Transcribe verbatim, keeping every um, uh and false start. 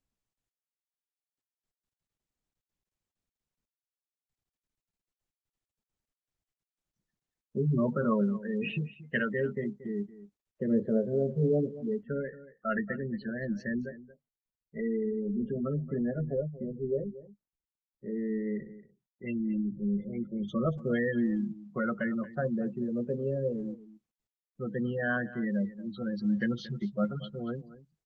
Sí, no, pero eh, creo que, que, que, que mencionaste dos muy buenos. De hecho, eh, ahorita que mencionas el Zelda, eh, mucho uno de los primeros juegos que yo jugué eh, en, en, en consolas fue el, fue el Ocarina of Time. De hecho, yo no tenía, el- no tenía que era eso de Nintendo sesenta y cuatro en su momento.